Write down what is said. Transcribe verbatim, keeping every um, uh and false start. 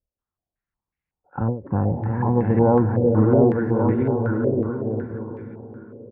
حاجة حاجة غريبة أوي.